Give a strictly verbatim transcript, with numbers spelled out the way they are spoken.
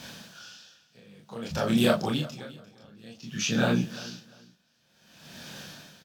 eh, con estabilidad política, con estabilidad institucional.